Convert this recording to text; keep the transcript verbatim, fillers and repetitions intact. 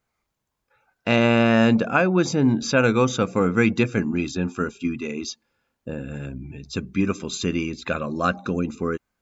And I was in Saragossa for a very different reason for a few days. Um, it's a beautiful city. It's got a lot going for it.